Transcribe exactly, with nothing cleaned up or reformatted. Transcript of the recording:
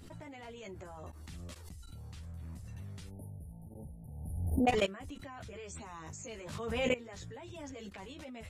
En el aliento. La emblemática Teresa se dejó ver en las playas del Caribe mexicano.